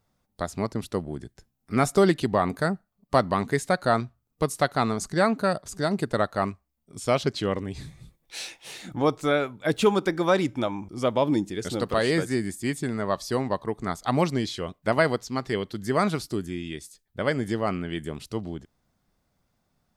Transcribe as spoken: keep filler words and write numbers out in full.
Посмотрим, что будет. На столике банка, под банкой стакан. Под стаканом склянка, в склянке таракан. Саша черный. Вот э, о чем это говорит нам? Забавно, интересно. Что поэзия действительно во всем вокруг нас. А можно еще? Давай вот смотри, вот тут диван же в студии есть. Давай на диван наведем, что будет?